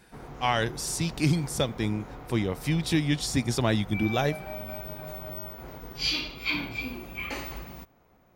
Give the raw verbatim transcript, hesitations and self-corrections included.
are seeking something for your future, you're seeking somebody you can do life,